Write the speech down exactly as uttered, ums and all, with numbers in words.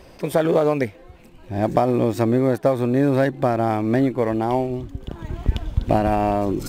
¿Un saludo a dónde? Allá para los amigos de Estados Unidos, ahí para Meño Coronado, para